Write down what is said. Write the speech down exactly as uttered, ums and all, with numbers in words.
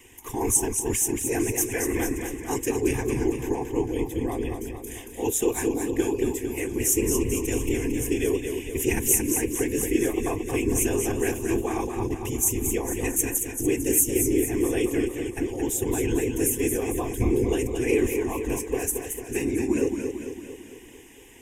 concept or simply an experiment until we have a more proper way to run it. Also, I won't go into every single detail here in this video. If you have seen my previous video about playing Zelda Breath of the Wild on the P C V R headset with the C M U emulator, and also my latest video about Moonlight Player for Oculus Quest, then you will